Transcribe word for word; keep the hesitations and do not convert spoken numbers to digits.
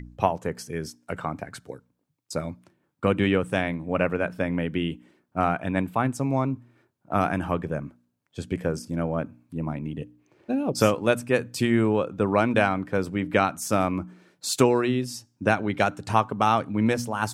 politics is a contact sport. So go do your thing, whatever that thing may be, uh, and then find someone uh, and hug them, just because, you know what, you might need it. So let's get to the rundown, because we've got some stories that we got to talk about. We missed last